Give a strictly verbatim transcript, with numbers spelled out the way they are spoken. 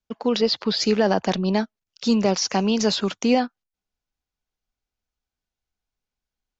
càlculs és possible determinar quin dels camins de sortida